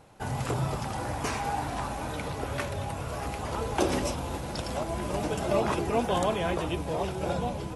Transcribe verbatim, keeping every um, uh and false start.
Trompa, honey, I did it for